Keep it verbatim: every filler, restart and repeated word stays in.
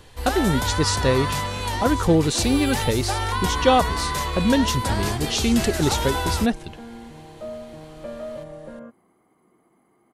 Having reached this stage, I recalled a singular case which Jarvis had mentioned to me which seemed to illustrate this method.